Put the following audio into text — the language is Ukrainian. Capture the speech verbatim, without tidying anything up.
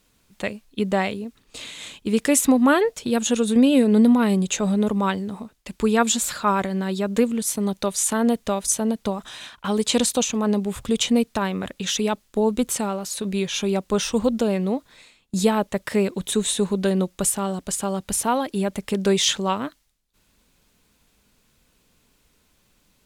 ідеї. І в якийсь момент я вже розумію, ну немає нічого нормального. Типу, я вже схарена, я дивлюся на то, все не то, все не то. Але через те, що в мене був включений таймер, і що я пообіцяла собі, що я пишу годину, я таки оцю всю годину писала, писала, писала, і я таки дійшла